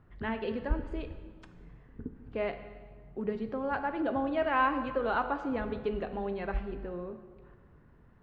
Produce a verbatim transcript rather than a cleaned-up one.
Nah kayak gitu kan pasti kayak udah ditolak tapi nggak mau nyerah gitu loh. Apa sih yang bikin nggak mau nyerah gitu?